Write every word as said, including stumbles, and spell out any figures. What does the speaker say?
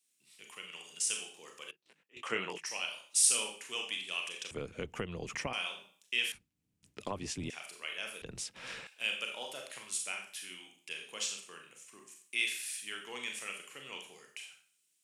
a criminal in a civil court, but a criminal trial. So it will be the object of a, a criminal trial if obviously you have the right evidence. Uh, but all that comes back to the question of burden of proof. If you're going in front of a criminal court,